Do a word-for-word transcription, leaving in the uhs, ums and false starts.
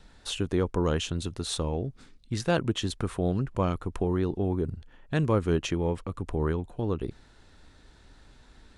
of the operations of the soul is that which is performed by a corporeal organ, and by virtue of a corporeal quality.